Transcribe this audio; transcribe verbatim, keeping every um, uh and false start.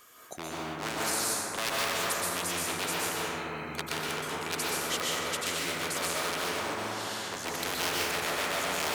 cu